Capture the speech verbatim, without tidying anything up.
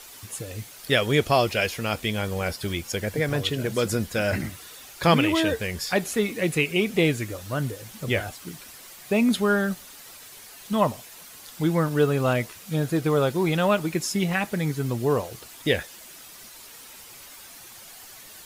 I'd say. Yeah, we apologize for not being on the last two weeks. Like I think I, I mentioned, it wasn't a combination we were, of things. I'd say I'd say eight days ago, Monday of yeah. last week, things were normal. We weren't really like, you know, they were like, oh, you know what? We could see happenings in the world. Yeah.